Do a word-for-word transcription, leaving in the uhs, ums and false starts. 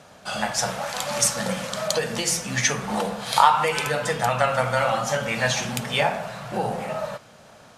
not survive. इसमें नहीं, तो this you should know. आपने एकदम से धड़ धड़ धड़ धड़ आंसर देना शुरू किया, वो हो गया.